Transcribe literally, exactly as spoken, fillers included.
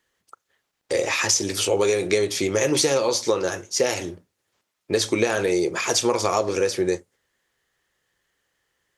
آآ حاسس إن في صعوبة جامد جامد فيه، مع إنه سهل أصلًا يعني سهل، الناس كلّها يعني ما حدش مرّة صعّبه في الرسم ده.